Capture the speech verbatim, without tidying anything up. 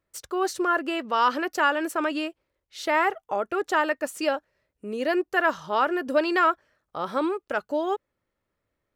waste coast मार्गे वाहनचालनसमये share आटोचालकस्य निरन्तरहार्न् ध्वनिना अहं प्रकोप